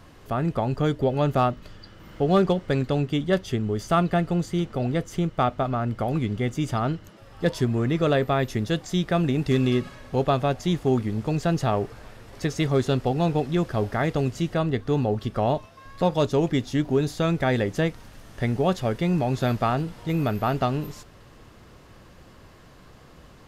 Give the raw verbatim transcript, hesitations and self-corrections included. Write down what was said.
反港區國安法。保安局並凍結壹傳媒三間公司共一千八百萬港元嘅資產。壹傳媒呢個禮拜傳出資金鏈斷裂，冇辦法支付員工薪酬。即使去信保安局要求解凍資金，亦都冇結果。多個組別主管相繼離職。蘋果財經網上版、英文版等